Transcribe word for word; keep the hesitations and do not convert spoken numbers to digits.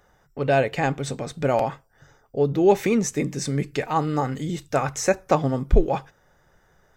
Och där är Camper så pass bra. Och då finns det inte så mycket annan yta att sätta honom på.